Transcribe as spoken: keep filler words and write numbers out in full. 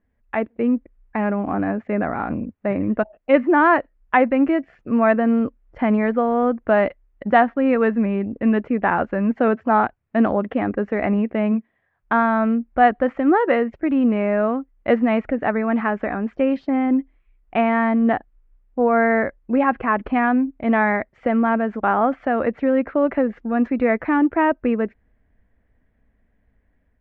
I think, I don't want to say the wrong thing, but it's not, I think it's more than ten years old, but definitely it was made in the two thousands, so it's not an old campus or anything. Um, but the sim lab is pretty new. It's nice because everyone has their own station, and for we have C A D C A M in our sim lab as well, so it's really cool because once we do our crown prep, we would